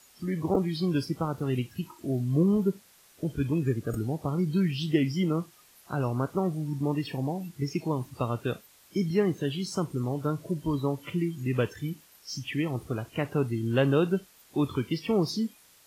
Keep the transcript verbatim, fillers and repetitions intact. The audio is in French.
plus grande usine de séparateurs électriques au monde. On peut donc véritablement parler de giga-usine. Hein. Alors maintenant, vous vous demandez sûrement, mais c'est quoi un séparateur? Eh bien, il s'agit simplement d'un composant clé des batteries, situé entre la cathode et l'anode. Autre question aussi,